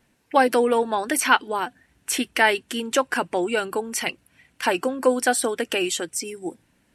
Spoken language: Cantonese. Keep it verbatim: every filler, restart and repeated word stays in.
為道路網的策劃、設計、建築及保養工程提供高質素的技術支援